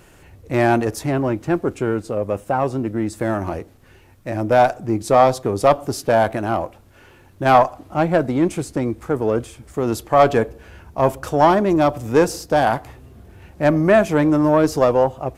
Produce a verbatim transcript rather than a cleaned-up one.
And it's handling temperatures of one thousand degrees Fahrenheit. And that the exhaust goes up the stack and out. Now, I had the interesting privilege for this project of climbing up this stack and measuring the noise level up